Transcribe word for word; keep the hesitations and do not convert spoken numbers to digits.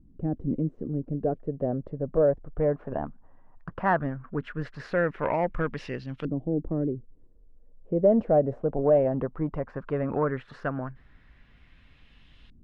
The captain instantly conducted them to the berth prepared for them, a cabin which was to serve for all purposes and for the whole party. He then tried to slip away under pretext of giving orders to someone.